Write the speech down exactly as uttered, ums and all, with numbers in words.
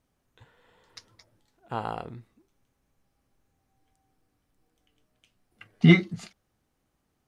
Um, Do you,